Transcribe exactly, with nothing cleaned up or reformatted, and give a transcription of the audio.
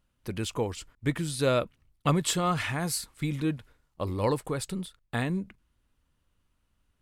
the discourse, because uh, Amit Shah has fielded a lot of questions, and